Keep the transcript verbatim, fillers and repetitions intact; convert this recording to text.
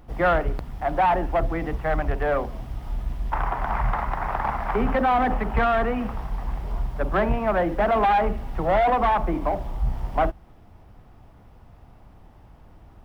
security, and that is what we're determined to do. Economic security, the bringing of a better life to all of our people,